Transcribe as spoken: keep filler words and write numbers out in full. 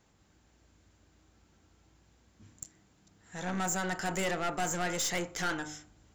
рамазана кадырова обозвали шайтанов